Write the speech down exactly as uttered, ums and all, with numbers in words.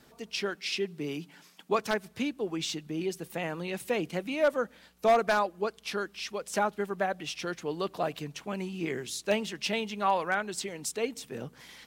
the church should be, what type of people we should be as the family of faith. Have you ever thought about what church, what South River Baptist Church will look like in twenty years? Things are changing all around us here in Statesville.